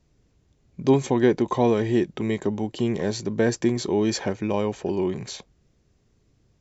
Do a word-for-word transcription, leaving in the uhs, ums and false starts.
don't forget to call ahead to make A booking as the best things always have loyal followings